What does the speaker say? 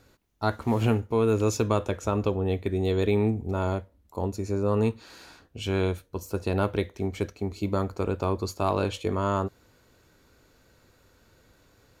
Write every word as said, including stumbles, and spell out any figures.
ak môžem povedať za seba, tak sám tomu niekedy neverím na konci sezóny, že v podstate napriek tým všetkým chybám, ktoré to auto stále ešte má,